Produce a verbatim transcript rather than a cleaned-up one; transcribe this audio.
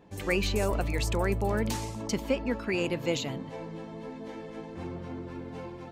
ratio of your storyboard to fit your creative vision.